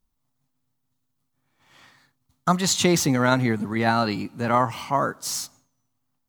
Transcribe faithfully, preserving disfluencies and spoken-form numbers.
I'm just chasing around here the reality that our hearts